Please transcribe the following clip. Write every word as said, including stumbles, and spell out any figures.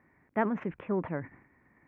That must have killed her.